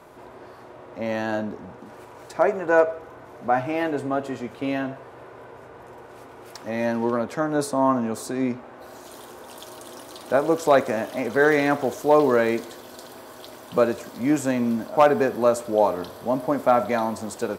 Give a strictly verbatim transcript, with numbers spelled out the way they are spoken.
and tighten it up by hand as much as you can. And we're going to turn this on, and you'll see that looks like a, a very ample flow rate, but it's using quite a bit less water, one point five gallons instead of